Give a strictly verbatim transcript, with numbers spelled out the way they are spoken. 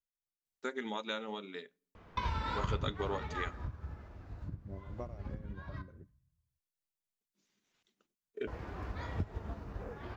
محتاج المعادلة يعني هو اللي واخد أكبر وقت يعني. عبارة عن ايه المعادلة دي؟